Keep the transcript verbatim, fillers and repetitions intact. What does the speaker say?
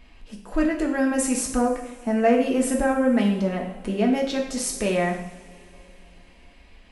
He quitted the room as he spoke, and Lady Isabel remained in it, the image of despair.